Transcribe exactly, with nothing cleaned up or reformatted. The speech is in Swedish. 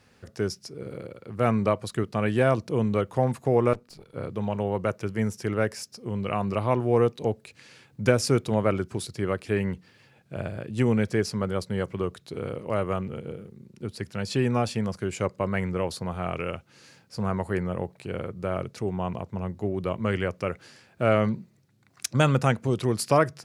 faktiskt eh, vända på skutan rejält under konfkålet. Eh, de har lovat bättre vinsttillväxt under andra halvåret och dessutom var väldigt positiva kring eh, Unity som är deras nya produkt eh, och även eh, utsikterna i Kina. Kina ska ju köpa mängder av sådana här, eh, såna här maskiner och eh, där tror man att man har goda möjligheter. Eh, men med tanke på hur otroligt starkt